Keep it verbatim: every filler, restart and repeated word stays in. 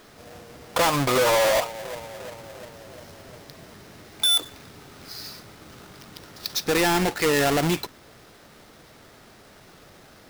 Cambio. Speriamo che all'amico